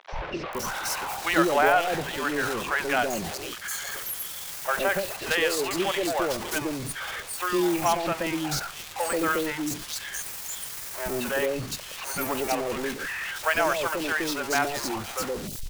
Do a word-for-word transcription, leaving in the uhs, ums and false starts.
We are glad that you are here. Praise God. Our text today is Luke twenty-four. We've been through Palm Sunday, Holy Thursday, and today we've been working out of Luke. Right now we're sermon series in Matthew.